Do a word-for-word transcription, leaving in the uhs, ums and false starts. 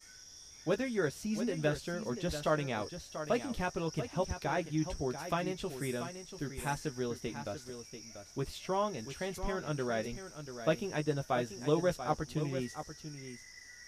Whether you're a seasoned investor or just starting out, Viking Capital can help guide you towards financial freedom through passive real estate investing. With strong and transparent underwriting, Viking identifies low-risk opportunities